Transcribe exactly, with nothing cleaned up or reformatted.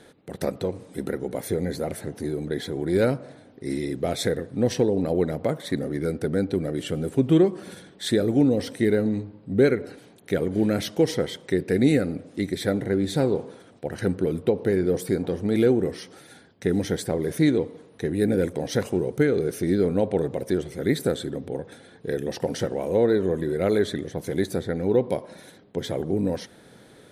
Por tanto, mi preocupación es dar certidumbre y seguridad y va a ser no solo una buena P A C, sino evidentemente una visión de futuro. Si algunos quieren ver que algunas cosas que tenían y que se han revisado, por ejemplo, el tope de doscientos mil euros que hemos establecido, que viene del Consejo Europeo, decidido no por el Partido Socialista, sino por eh, los conservadores, los liberales y los socialistas en Europa, pues algunos